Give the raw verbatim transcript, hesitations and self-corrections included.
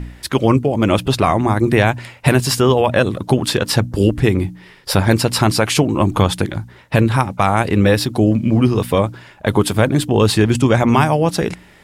rundbord, men også på slagmarken, det er, han er til stede overalt og god til at tage brugpenge. Så han tager transaktionsomkostninger. Han har bare en masse gode muligheder for at gå til forhandlingsbordet og sige, hvis du vil have mig overtalt,